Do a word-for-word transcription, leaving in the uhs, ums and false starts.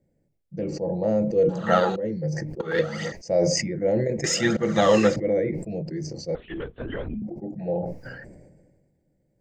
del formato, de la forma y más que todo de, o sea, si realmente sí es verdad o no es verdad y como tú dices, o sea, sí lo está llevando un poco como